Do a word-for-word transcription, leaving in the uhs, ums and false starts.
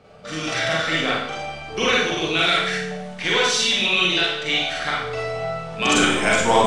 軍の戦いがどれほど長く険しいものになっていくか。まだ